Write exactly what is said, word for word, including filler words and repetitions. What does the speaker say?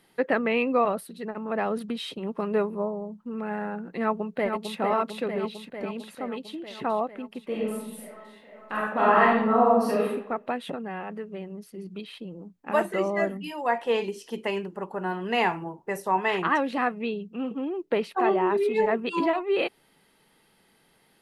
Eu também gosto de namorar os bichinhos quando eu vou numa, em algum Em pet algum pet, shop, algum eu pet, vejo algum que pet, tem, algum pet, principalmente algum em pet, shopping, que tem esses aquários. Nossa, eu fico apaixonada vendo esses bichinhos. Você já Adoro. viu aqueles que tá indo procurando Nemo, pessoalmente? Ah, eu já vi. Uhum, peixe São palhaço, já vi. Já lindos! vi